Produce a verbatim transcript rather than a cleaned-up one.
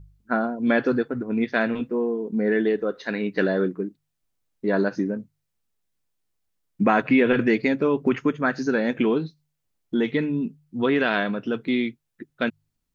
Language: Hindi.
हाँ, मैं तो देखो धोनी फैन हूँ, तो मेरे लिए तो अच्छा नहीं चला है बिल्कुल ये वाला सीजन। बाकी अगर देखें तो कुछ कुछ मैचेस रहे हैं क्लोज, लेकिन वही रहा है मतलब कि